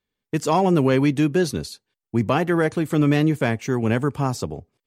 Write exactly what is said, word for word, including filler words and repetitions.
It's all in the way we do business. We buy directly from the manufacturer whenever possible.